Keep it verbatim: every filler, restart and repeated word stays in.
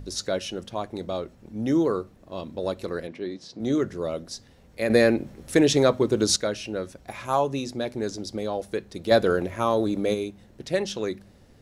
discussion of talking about newer um, molecular entities, newer drugs, and then finishing up with a discussion of how these mechanisms may all fit together and how we may potentially